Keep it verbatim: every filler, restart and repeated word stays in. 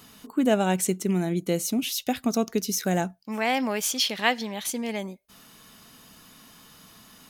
Beaucoup d'avoir accepté mon invitation. Je suis super contente que tu sois là. Ouais, moi aussi, je suis ravie. Merci Mélanie.